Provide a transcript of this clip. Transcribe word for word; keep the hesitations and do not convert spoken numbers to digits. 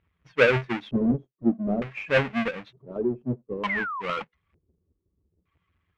Zwei Saisons trug Marshall in der australischen Stormy Pride.